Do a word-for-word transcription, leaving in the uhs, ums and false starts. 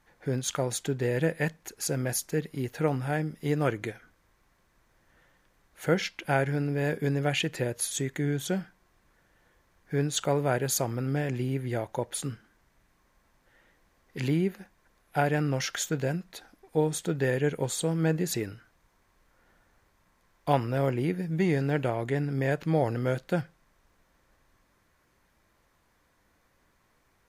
Hun skal studere ett semester i Trondheim i Norge. Først er hun ved Universitetssykehuset. Hun skal være sammen med Liv Jacobsen. Liv er en norsk student og studerer også medisin. Anne og Liv begynner dagen med et morgenmøte.